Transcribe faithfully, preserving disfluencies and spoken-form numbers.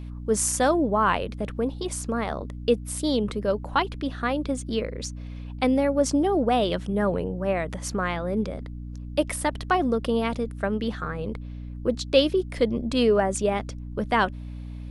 was so wide that when he smiled, it seemed to go quite behind his ears, and there was no way of knowing where the smile ended, except by looking at it from behind, which Davy couldn't do as yet without